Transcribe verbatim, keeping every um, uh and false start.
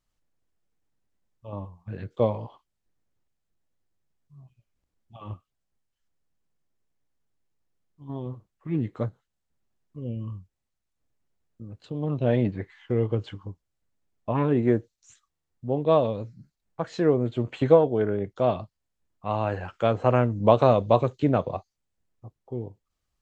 어, 그러니까, 어, 어, 그러니까, 어, 어, 천만 다행이지. 그래가지고, 아, 이게 뭔가 확실히 오늘 좀 비가 오고 이러니까, 아, 약간 사람 막아, 막아 끼나 봐. 자꾸.